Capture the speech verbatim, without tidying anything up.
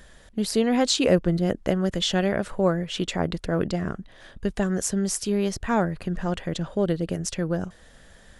No sooner had she opened it than with a shudder of horror she tried to throw it down, but found that some mysterious power compelled her to hold it against her will.